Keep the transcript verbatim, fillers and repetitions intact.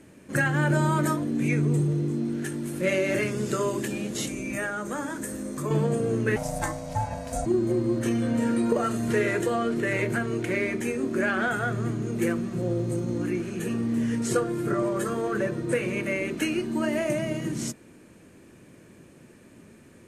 non più, ferendo chi ci ama come quante volte anche più grandi amori soffrono le pene di questo.